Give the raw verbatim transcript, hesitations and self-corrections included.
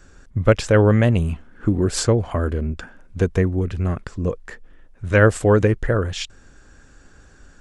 But there were many who were so hardened that they would not look. Therefore they perished.